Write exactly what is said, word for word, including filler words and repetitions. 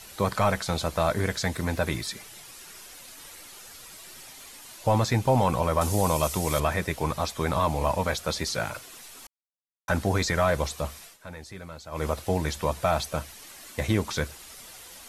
tuhatkahdeksansataayhdeksänkymmentäviisi. Huomasin pomon olevan huonolla tuulella heti kun astuin aamulla ovesta sisään. Hän puhisi raivosta, hänen silmänsä olivat pullistua päästä, ja hiukset,